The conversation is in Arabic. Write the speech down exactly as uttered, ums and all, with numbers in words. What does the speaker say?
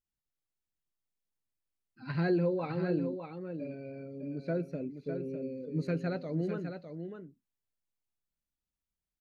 هل هو هل عمل هو عمل آه، آه، مسلسل في مسلسل في مسلسلات عموما؟ مسلسلات عموما.